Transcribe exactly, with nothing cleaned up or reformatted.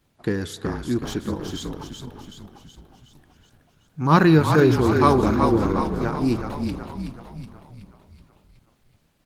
Kesto yksitoista. Maria seisoi haudan haudalla ja itki.